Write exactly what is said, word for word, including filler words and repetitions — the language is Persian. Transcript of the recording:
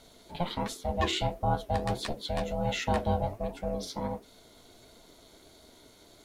که خسته بشه باز به واسطه روح شادابت میتونی سر